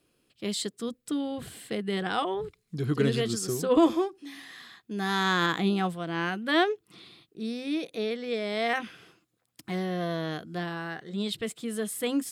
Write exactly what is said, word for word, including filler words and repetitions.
que é o Instituto Federal do Rio Grande do, Rio Grande do, do Sul, Sul na, em Alvorada, e ele é, é da linha de pesquisa Sem